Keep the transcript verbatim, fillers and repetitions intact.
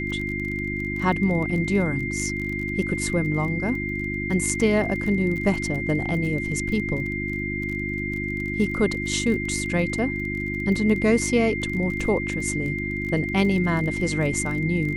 had more endurance, he could swim longer, and steer a canoe better than any of his people. He could shoot straighter and negotiate more tortuously than any man of his race I knew.